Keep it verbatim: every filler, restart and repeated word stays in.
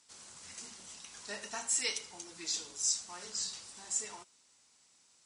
That's it on the visuals, right? That's it on